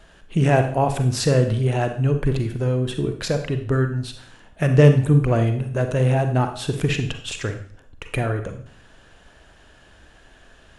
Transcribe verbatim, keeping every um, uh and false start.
He had often said he had no pity for those who accepted burdens and then complained that they had not sufficient strength to carry them.